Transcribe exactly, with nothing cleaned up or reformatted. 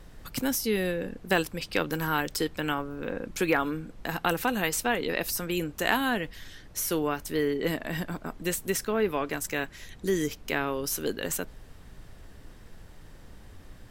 saknas ju väldigt mycket av den här typen av program, i alla fall här i Sverige, eftersom vi inte är så att vi, det, det ska ju vara ganska lika och så vidare. Så att